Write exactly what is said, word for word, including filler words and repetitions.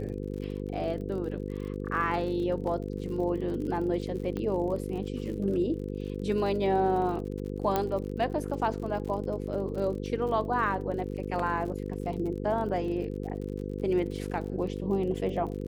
É duro. Aí eu boto de molho na noite anterior, assim, antes de dormir. De manhã, quando... A primeira coisa que eu faço quando eu acordo, eu, eu, eu tiro logo a água, né? Porque aquela água fica fermentando, aí tem medo de ficar com gosto ruim no feijão.